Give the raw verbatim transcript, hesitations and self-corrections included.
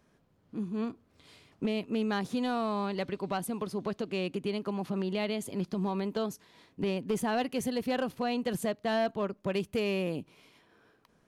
Uh-huh. Me, me imagino la preocupación, por supuesto, que, que tienen como familiares en estos momentos de, de saber que Celeste Fierro fue interceptada por, por este...